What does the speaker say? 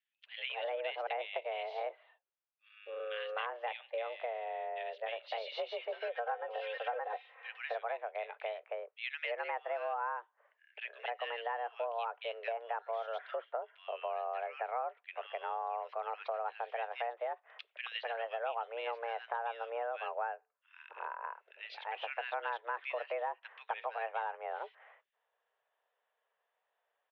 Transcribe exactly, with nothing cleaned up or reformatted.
He leído sobre este que es más de acción que Dead Space. Sí, sí, sí, sí, totalmente, totalmente. Pero por eso, que, que, que yo no me atrevo a recomendar el juego a quien venga por los sustos o por el terror, porque no conozco bastante las referencias, pero desde luego a mí no me está dando miedo, con lo cual a, a esas personas más curtidas tampoco les va a dar miedo, ¿no?